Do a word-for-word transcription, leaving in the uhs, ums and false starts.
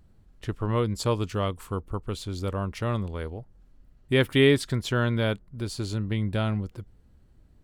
to promote and sell the drug for purposes that aren't shown on the label. The F D A is concerned that this isn't being done with the